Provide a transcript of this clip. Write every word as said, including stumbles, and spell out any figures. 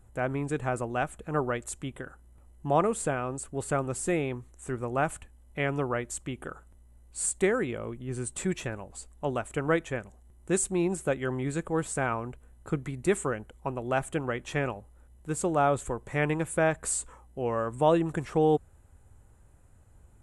That means it has a left and a right speaker. Mono sounds will sound the same through the left and the right speaker. Stereo uses two channels, a left and right channel. This means that your music or sound could be different on the left and right channel. This allows for panning effects or volume control.